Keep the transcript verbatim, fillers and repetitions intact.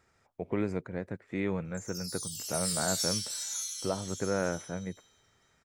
وكل ذكرياتك فيه والناس اللي انت كنت بتتعامل معاها، فاهم؟ في لحظة كده، فاهم؟